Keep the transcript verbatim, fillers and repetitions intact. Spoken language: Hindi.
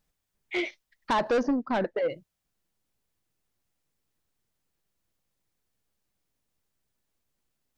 हाथों से उखाड़ते हैं।